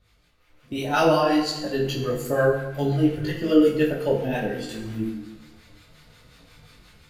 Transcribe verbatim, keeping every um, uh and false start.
The Allies tended to refer only particularly difficult matters to Newton.